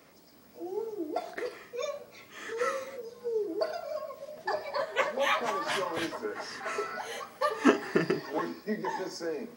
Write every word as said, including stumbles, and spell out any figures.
What kind of show is this? What did you get to sing?